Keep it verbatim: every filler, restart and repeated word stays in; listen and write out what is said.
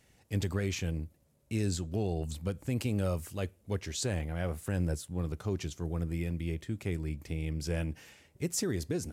integration is Wolves, but thinking of like what you're saying, I, mean, I have a friend that's one of the coaches for one of the N B A two K League teams, and it's serious business.